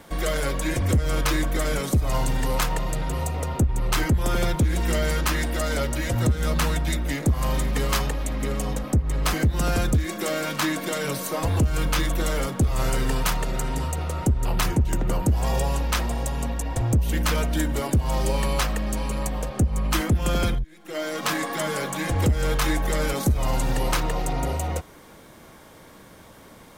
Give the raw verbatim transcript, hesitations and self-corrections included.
Dicka, dicka, dicka, ja samba. Ty moja dicka, ja dicka, ja dicka, ja mój dziki angiel. Ty moja dicka, ja dicka, ja sama, ja dicka, ja tajna. A мне тебя мало, всегда тебя мало. Ты моя дикая, дикая, дикая, дикая самба.